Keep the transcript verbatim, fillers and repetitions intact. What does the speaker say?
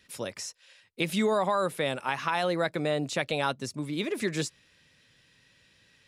flicks. If you are a horror fan, I highly recommend checking out this movie, even if you're just